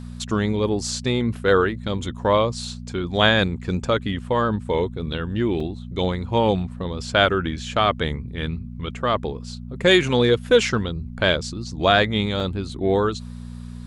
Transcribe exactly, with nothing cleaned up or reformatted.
little steam ferry comes across to land Kentucky farm folk and their mules going home from a Saturday's shopping in Metropolis. Occasionally a fisherman passes, lagging on his oars.